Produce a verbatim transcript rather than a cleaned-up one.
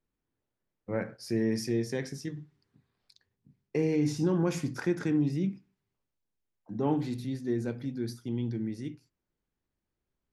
Ouais, c'est, c'est, c'est accessible. Et sinon, moi, je suis très, très musique. Donc, j'utilise des applis de streaming de musique.